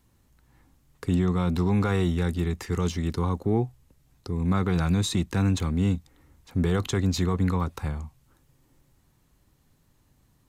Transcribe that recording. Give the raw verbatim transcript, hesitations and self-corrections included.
그 이유가 누군가의 이야기를 들어주기도 하고 또 음악을 나눌 수 있다는 점이 참 매력적인 직업인 것 같아요.